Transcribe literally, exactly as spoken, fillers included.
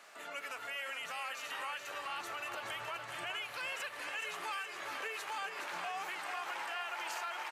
Look at the fear in his eyes as he rides to the last one. It's a big one, and he clears it, and he's won! He's won! Oh, he's bumping down to be so